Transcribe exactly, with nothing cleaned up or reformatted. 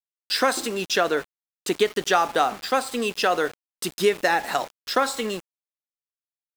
trusting each other to get the job done, trusting each other to give that help, trusting